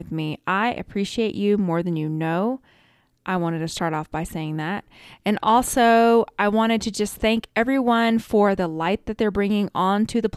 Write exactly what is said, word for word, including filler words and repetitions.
with me. I appreciate you more than you know. I wanted to start off by saying that. And also, I wanted to just thank everyone for the light that they're bringing onto the